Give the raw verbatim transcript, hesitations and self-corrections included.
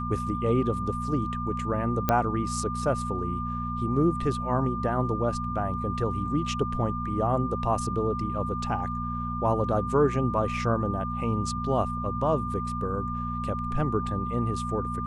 With the aid of the fleet, which ran the batteries successfully, he moved his army down the west bank until he reached a point beyond the possibility of attack, while a diversion by Sherman at Haines' Bluff above Vicksburg kept Pemberton in his fortifications.